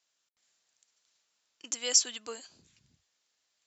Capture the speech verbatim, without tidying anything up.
две судьбы